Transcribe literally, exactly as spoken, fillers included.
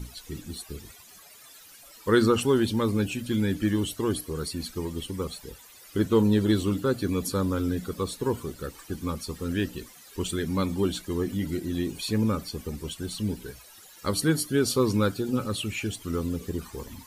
российской истории. Произошло весьма значительное переустройство российского государства, притом не в результате национальной катастрофы, как в пятнадцатом веке, после монгольского ига или в семнадцатом после смуты, а вследствие сознательно осуществленных реформ.